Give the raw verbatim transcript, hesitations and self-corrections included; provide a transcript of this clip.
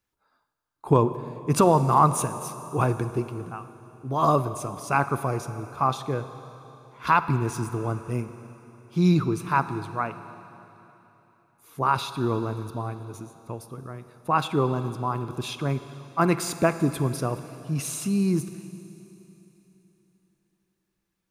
Quote, "It's all nonsense, what I've been thinking about. Love and self-sacrifice and Lukashka. Happiness is the one thing. He who is happy is right." Flashed through Olenin's mind, and this is Tolstoy, right? Flashed through Olenin's mind, and with a strength unexpected to himself, he seized